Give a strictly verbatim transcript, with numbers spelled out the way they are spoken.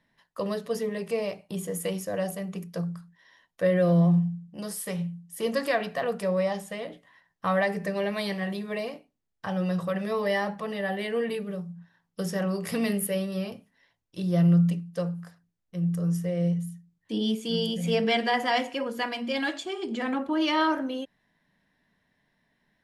¿Cómo es posible que hice seis horas en TikTok? Pero no sé, siento que ahorita lo que voy a hacer, ahora que tengo la mañana libre, a lo mejor me voy a poner a leer un libro, o sea, algo que me enseñe y ya no TikTok. Entonces, Sí, no sí, sí, es sé. verdad. Sabes que justamente anoche yo no podía dormir.